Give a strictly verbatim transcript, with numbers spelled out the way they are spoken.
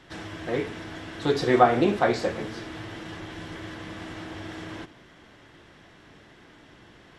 right? So it's rewinding five seconds.